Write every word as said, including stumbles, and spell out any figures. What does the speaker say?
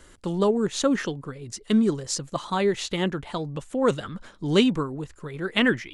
The lower social grades, emulous of the higher standard held before them, labor with greater energy.